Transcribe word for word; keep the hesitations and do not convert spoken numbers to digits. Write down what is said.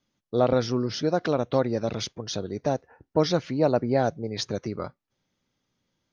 La resolució declaratòria de responsabilitat posa fi a la via administrativa.